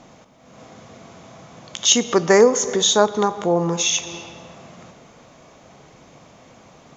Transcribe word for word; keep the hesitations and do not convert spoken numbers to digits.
чип и дейл спешат на помощь